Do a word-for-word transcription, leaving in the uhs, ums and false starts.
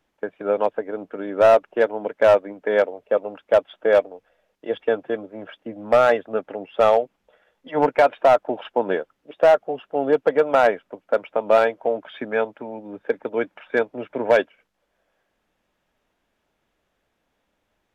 tem sido a nossa grande prioridade, quer no mercado interno, quer no mercado externo. Este ano temos investido mais na promoção e o mercado está a corresponder. Está a corresponder pagando mais, porque estamos também com um crescimento de cerca de oito por cento nos proveitos.